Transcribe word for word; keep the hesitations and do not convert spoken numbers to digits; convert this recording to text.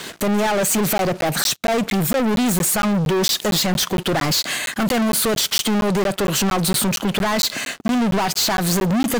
Daniela Silveira pede respeito e valorização dos agentes culturais. Antena Açores questionou o diretor regional dos Assuntos Culturais. Nuno Duarte Chaves admite a